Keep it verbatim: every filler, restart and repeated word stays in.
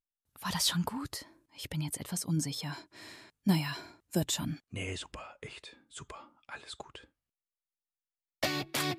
War das schon gut? Ich bin jetzt etwas unsicher. Naja, wird schon. Nee, super, echt, super, alles gut.